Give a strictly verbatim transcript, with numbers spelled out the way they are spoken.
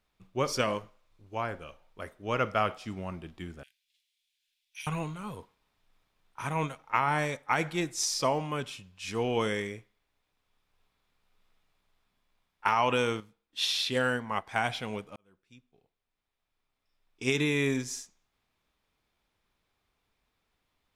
What? So why though? Like, what about you wanted to do that? I don't know. I don't know. I I get so much joy out of sharing my passion with other people. It is